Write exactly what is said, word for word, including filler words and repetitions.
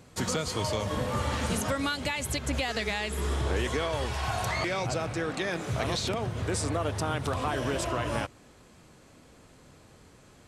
Successful, so. These Vermont guys stick together, guys. There you go. Yelds out there again. I guess so. This is not a time for high risk right now.